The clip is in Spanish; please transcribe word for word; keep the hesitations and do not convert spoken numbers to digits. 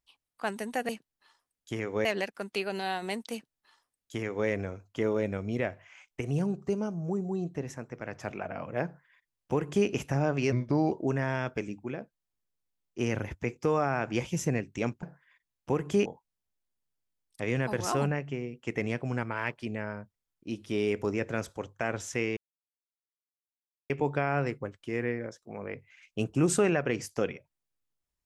Contenta de, Qué de bueno, hablar contigo nuevamente. qué bueno, qué bueno. Mira, tenía un tema muy, muy interesante para charlar ahora, porque estaba viendo una película eh, respecto a viajes en el tiempo, porque había una Oh, wow. persona que, que tenía como una máquina y que podía transportarse época de cualquier, así como de, incluso en la prehistoria.